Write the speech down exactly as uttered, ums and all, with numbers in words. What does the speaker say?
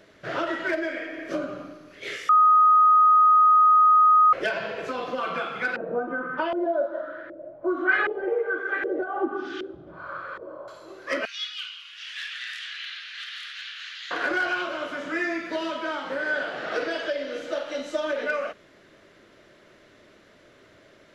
I'll just be a minute. Yeah, it's all clogged up. You got that plunger? I uh, was right over here a second ago. And that outhouse is really clogged up. Yeah. And that thing is stuck inside. I know it.